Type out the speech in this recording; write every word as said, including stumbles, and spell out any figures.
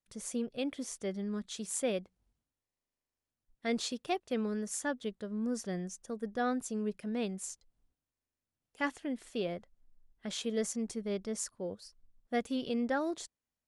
to seem interested in what she said, and she kept him on the subject of muslins till the dancing recommenced. Catherine feared, as she listened to their discourse, that he indulged